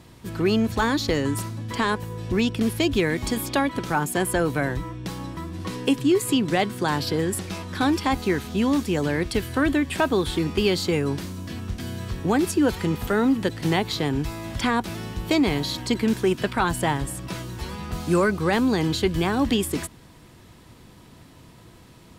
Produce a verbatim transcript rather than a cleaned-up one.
Green flashes. Tap Reconfigure to start the process over. If you see red flashes, contact your fuel dealer to further troubleshoot the issue. Once you have confirmed the connection, tap Finish to complete the process. Your Gremlin should now be successful.